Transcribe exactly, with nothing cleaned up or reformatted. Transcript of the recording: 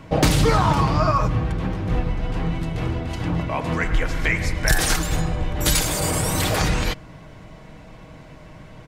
I'll break your face back.